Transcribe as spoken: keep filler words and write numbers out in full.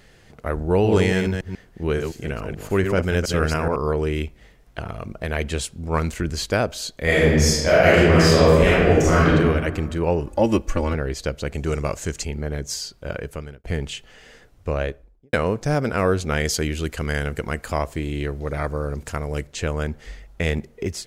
I roll in with, you know, forty-five minutes or an hour early, um, and I just run through the steps. And I give myself ample time to do it. I can do all all the preliminary steps. I can do in about fifteen minutes uh, if I'm in a pinch. But, you know, to have an hour is nice. I usually come in, I've got my coffee or whatever, and I'm kind of like chilling. And it's